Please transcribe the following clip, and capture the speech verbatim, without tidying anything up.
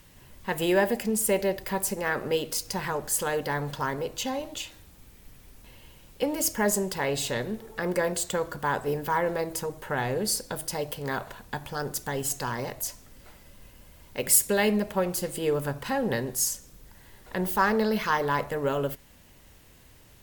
Have you ever considered cutting out meat to help slow down climate change? In this presentation, I'm going to talk about the environmental pros of taking up a plant-based diet, explain the point of view of opponents, and finally highlight the role of